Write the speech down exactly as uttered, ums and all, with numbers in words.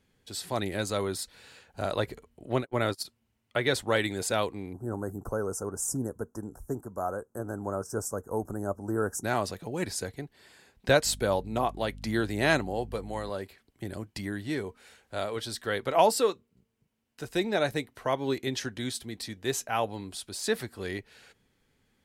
Just funny as I was uh, like when when I was I guess writing this out and you know making playlists, I would have seen it but didn't think about it. And then when I was just like opening up lyrics now, I was like, oh wait a second, that's spelled not like deer the animal, but more like you know dear you, uh, which is great. But also the thing that I think probably introduced me to this album specifically